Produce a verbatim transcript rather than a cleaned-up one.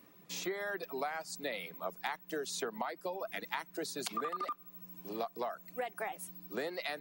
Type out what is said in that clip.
Shared last name of actor Sir Michael and actresses Lynn Lark. Redgrave. Lynn and